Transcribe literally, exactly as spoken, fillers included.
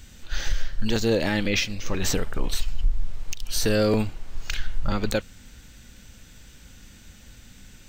and just the animation for the circles. So uh, with that